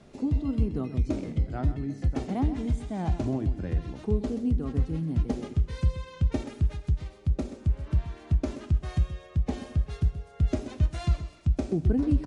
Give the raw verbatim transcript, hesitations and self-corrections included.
Kulturni događaj. Rang lista. Rang lista. Moj predlog. Kulturni događaj nedelje. U prvih